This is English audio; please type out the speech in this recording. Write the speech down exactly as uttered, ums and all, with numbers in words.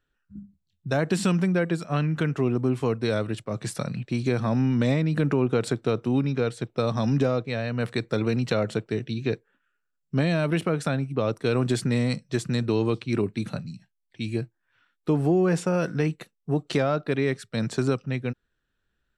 That is something that is uncontrollable for the average Pakistani. ठीक है, हम मैं नहीं कंट्रोल कर सकता, तू नहीं कर सकता, हम जाके आई एम एफ के तलवे नहीं चाट सकते. ठीक है, मैं एवरेज पाकिस्तानी की बात कर रहा हूँ जिसने जिसने दो वक्त की रोटी खानी है. ठीक है, तो वो ऐसा लाइक वो क्या करे एक्सपेंसेस अपने